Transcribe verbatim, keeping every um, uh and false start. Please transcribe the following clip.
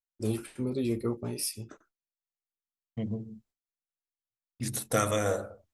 desde o primeiro dia que eu conheci. Uhum. E tu tava.